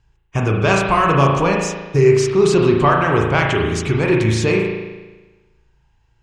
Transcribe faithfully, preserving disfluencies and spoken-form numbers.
And the best part about Quince, they exclusively partner with factories committed to safe